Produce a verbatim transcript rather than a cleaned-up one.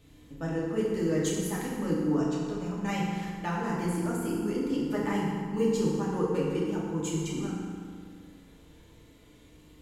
Và lời khuyên từ chuyên gia khách mời của chúng tôi ngày hôm nay đó là tiến sĩ bác sĩ Nguyễn Thị Vân Anh, nguyên trưởng khoa nội Bệnh viện Y học cổ truyền Trung ương.